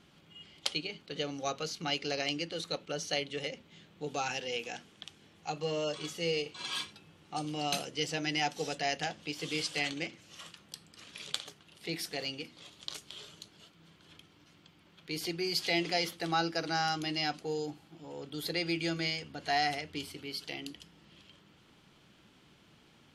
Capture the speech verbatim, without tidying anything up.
ठीक है। तो जब हम वापस माइक लगाएंगे तो उसका प्लस साइड जो है वो बाहर रहेगा। अब इसे हम जैसा मैंने आपको बताया था पीसीबी स्टैंड में फिक्स करेंगे। पीसीबी स्टैंड का इस्तेमाल करना मैंने आपको दूसरे वीडियो में बताया है। PCB stand